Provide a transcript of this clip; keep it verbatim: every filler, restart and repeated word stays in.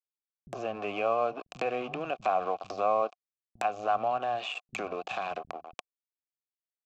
زنده یاد فریدون فرخزاد از زمانش جلوتر بود.